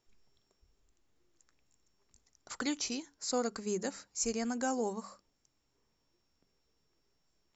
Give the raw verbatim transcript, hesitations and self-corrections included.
включи сорок видов сиреноголовых